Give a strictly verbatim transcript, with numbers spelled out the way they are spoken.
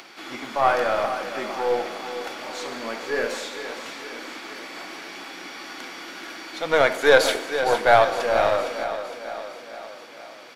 You can buy a, a big roll of something like this. Something like this for about uh,